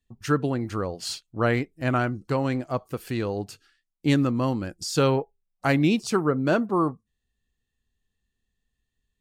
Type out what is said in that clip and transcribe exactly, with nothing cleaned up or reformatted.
dribbling drills, right? And I'm going up the field in the moment. So I need to remember